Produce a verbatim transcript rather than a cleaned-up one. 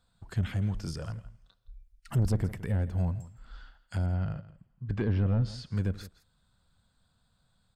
وكان حيموت الزلمة. أنا بتذكر كنت قاعد هون آه بدق الجرس مدى